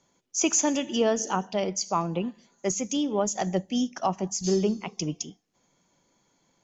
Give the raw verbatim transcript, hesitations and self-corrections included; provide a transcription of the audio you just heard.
six hundred years after its founding, the city was at the peak of its building activity.